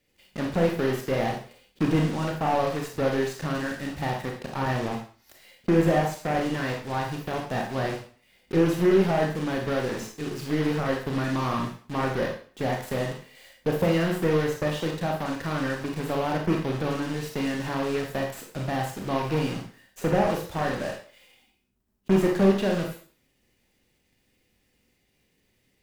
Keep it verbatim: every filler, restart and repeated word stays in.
and play for his dad. He didn't want to follow his brothers Connor and Patrick to Iowa. He was asked Friday night why he felt that way. It was really hard for my brothers. It was really hard for my mom, Margaret, Jack said. The fans, they were especially tough on Connor because a lot of people don't understand how he affects a basketball game. So that was part of it. He's a coach on the